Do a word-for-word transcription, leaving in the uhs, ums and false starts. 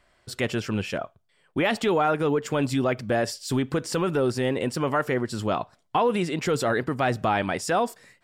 sketches from the show. We asked you a while ago which ones you liked best, so we put some of those in and some of our favorites as well. All of these intros are improvised by myself,